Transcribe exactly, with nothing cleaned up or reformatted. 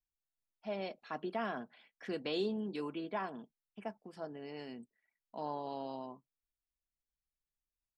해, 밥이랑 그 메인 요리랑 해갖고서는, 어,